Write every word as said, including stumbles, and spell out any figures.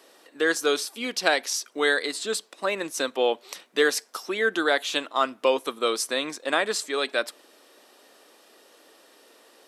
there's those few texts where it's just plain and simple. There's clear direction on both of those things, and I just feel like that's